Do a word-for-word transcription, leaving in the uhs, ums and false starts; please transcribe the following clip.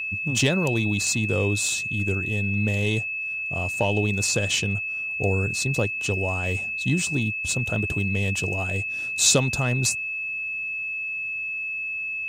Hmm. Generally, we see those either in May, uh, following the session, or it seems like July. It's usually sometime between May and July. Sometimes